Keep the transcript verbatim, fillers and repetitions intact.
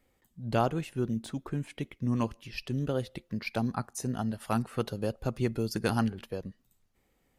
Dadurch würden zukünftig nur noch die stimmberechtigten Stammaktien an der Frankfurter Wertpapierbörse gehandelt werden.